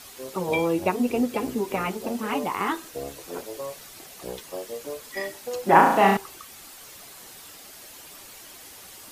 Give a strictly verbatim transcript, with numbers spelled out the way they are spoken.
Ôi, chấm với cái nước chấm chua cay, nước chấm Thái đã. Đã ra.